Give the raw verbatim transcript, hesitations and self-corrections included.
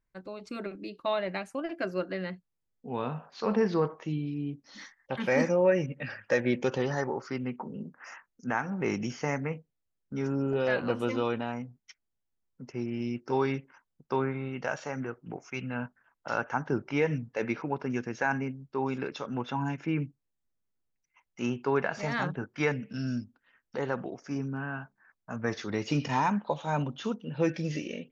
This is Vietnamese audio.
mà tôi chưa được đi coi này, đang sốt hết cả ruột đây này. Ủa, sốt hết ruột thì đặt vé thôi. Tại vì tôi thấy hai bộ phim này cũng đáng để đi xem ấy. Như ờ, À, đợt ở vừa phim. rồi này thì tôi tôi đã xem được bộ phim ờ, ờ, Thám Tử Kiên. Tại vì không có thời nhiều thời gian nên tôi lựa chọn một trong hai phim. Thì tôi đã Thế xem Thám à? Tử Kiên. Ừ. Đây là bộ phim ờ, ờ, về chủ đề trinh thám, có pha một chút hơi kinh dị ấy.